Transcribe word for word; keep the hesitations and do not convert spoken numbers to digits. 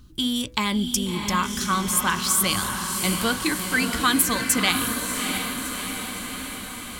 E N D dot com slash sale and book your free consult today.